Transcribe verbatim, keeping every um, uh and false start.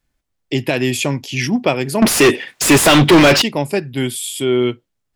et t'as des Chiang qui jouent, par exemple, c'est, c'est symptomatique en fait de ce